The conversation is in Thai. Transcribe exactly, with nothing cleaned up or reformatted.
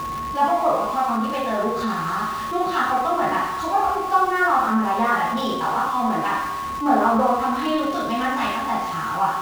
แล้วปรากฏว่าพอตอนที่ไปเจอลูกค้าลูกค้าเขาก็เหมือนแบบเขาก็ต้องจ้องหน้าเราตามมารยาทแบบนี้แต่ว่าพอเหมือนแบบเหมือนเราโดนทำให้รู้สึกไม่มั่นใจตั้งแต่เช้าอ่ะ